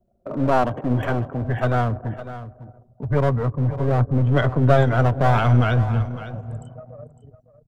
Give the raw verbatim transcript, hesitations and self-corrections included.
بارك في محلكم، في حلالكم وفي ربعكم وخلاكم، يجمعكم دائم على طاعة ومعزة.